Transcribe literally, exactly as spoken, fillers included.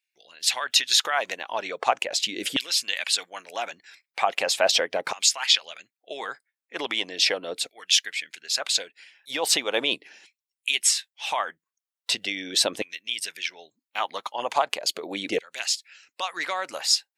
It's hard to describe in an audio podcast. You, if you listen to episode one eleven, podcastfasttrack.com slash 11, or it'll be in the show notes or description for this episode, you'll see what I mean. It's hard to do something that needs a visual outlook on a podcast, but we did our best. But regardless,